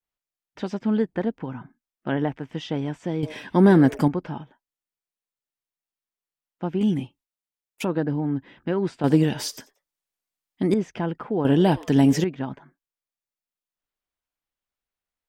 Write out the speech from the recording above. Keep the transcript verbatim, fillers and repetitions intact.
Trots att hon litade på dem var det lätt att försäga sig om ämnet kom på tal. Vad vill ni? Frågade hon med ostadig röst. En iskall kår löpte längs ryggraden.